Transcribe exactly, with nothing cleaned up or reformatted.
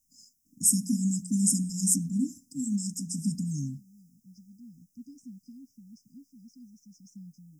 Você quer uma coisa mais bruta ou método individual? Individual. Porque assim, o que eu faço, eu faço exercício assim de